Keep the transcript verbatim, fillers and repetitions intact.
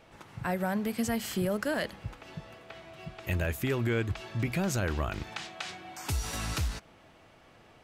I run because I feel good. And I feel good because I run.